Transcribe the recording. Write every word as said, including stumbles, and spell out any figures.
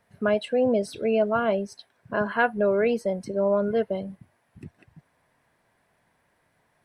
If my dream is realized, I'll have no reason to go on living.